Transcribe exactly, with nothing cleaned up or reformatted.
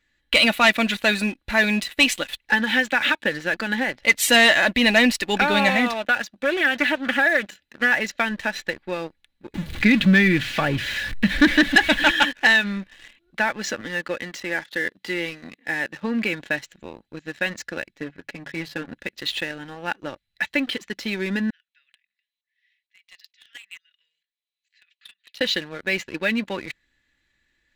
getting a five hundred thousand pounds facelift. And has that happened? Has that gone ahead? It's uh, been announced. It will be oh, going ahead. Oh, that's brilliant. I hadn't heard. That is fantastic. Well, good move, Fife. um, that was something I got into after doing uh, the Home Game Festival with the Events Collective with King Creosote and the Pictures Trail and all that lot. I think it's the tea room in that building. They did a tiny little sort of competition where basically when you bought your